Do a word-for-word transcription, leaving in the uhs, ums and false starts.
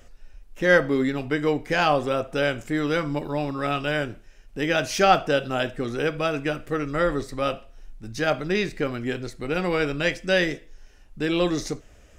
caribou, you know, big old cows out there, and a few of them roaming around there, and they got shot that night because everybody got pretty nervous about the Japanese coming and getting us. But anyway, the next day, they loaded some